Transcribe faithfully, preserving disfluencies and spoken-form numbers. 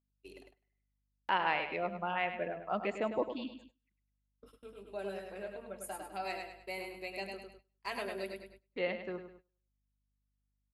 Ay, Dios mío, pero aunque sea un poquito. Bueno, después lo conversamos. A ver, ven, venga tú. Ah, no, vengo yo. Bien, tú.